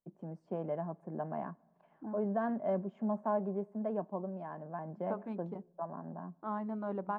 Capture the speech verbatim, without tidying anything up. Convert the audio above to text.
gittiğimiz şeyleri hatırlamaya. O Evet. yüzden e, bu şu masal gecesini de yapalım yani bence Tabii kısa bir ki. zamanda. Aynen öyle. Ben